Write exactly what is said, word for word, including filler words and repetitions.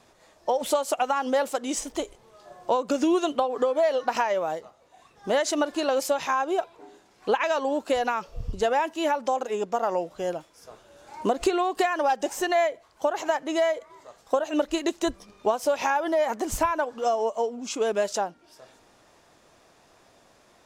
oo soo socdaan meel fadhiisatay oo gaduudan dhowdhowbeel dhahay waay meesha markii laga soo xaabiyo lacag lagu keenaa jabaankii hal dollar iyo bar lagu keenaa markii lagu keen waa degsanay qorraxda dhigay qorraxda markii dhigtid waa soo xaabinay hadal saana ugu shubay meeshaan